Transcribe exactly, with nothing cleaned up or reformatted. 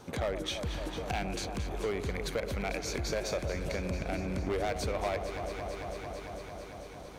coach, and all you can expect from that is success, I think, and, and we had to hike